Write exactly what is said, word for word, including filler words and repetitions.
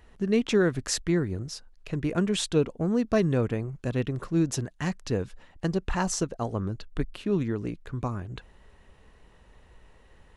The nature of experience can be understood only by noting that it includes an active and a passive element peculiarly combined.